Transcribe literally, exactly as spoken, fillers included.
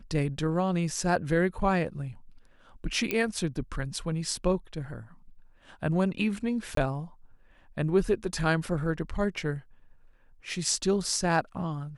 Dame Dorani sat very quietly, but she answered the prince when he spoke to her. And when evening fell, and with it the time for her departure, she still sat on,